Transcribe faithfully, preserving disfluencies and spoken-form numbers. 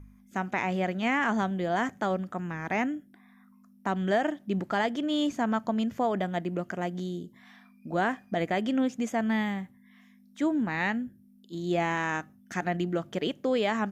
Sampai akhirnya alhamdulillah tahun kemarin Tumblr dibuka lagi nih sama Kominfo, udah gak diblokir lagi. Gue balik lagi nulis di sana. Cuman ya karena diblokir itu ya